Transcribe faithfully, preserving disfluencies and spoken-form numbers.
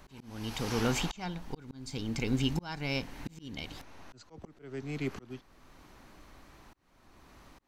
Monitorul oficial urmând să intre în vigoare vineri. În scopul prevenirii producerii